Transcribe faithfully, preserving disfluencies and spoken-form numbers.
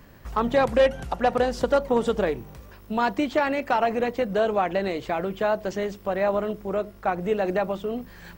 आमचे अपडेट आपल्यापर्यंत सतत पोहोचत राहील। मातीच्या आणि कारागिराचे दर वाढल्याने शाडूच्या तसेच पर्यावरण पूरक कागदी लगद्यापासून